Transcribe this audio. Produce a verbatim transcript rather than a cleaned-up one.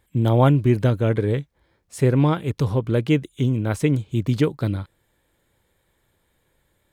ᱱᱟᱣᱟᱱ ᱵᱤᱨᱫᱟᱹᱜᱟᱲ ᱨᱮ ᱥᱮᱨᱢᱟ ᱮᱛᱚᱦᱚᱵ ᱞᱟᱹᱜᱤᱫ ᱤᱧ ᱱᱟᱥᱮᱧ ᱦᱤᱸᱫᱤᱡᱚᱜ ᱠᱟᱱᱟ ᱾